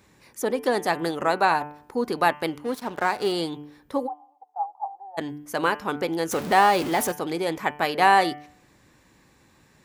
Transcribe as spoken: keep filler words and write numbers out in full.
ส่วนที่เกินจากหนึ่งร้อยบาทผู้ถือบัตรเป็นผู้ชำระเองทุกวันที่สิบสองของเดือนสามารถถอนเป็นเงินสดได้และสะสมในเดือนถัดไปได้